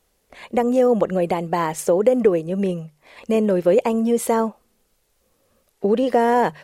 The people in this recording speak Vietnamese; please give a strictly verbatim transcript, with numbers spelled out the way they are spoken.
Đang yêu một người đàn bà số đen đủi như mình, nên nói với anh như sau. 우리가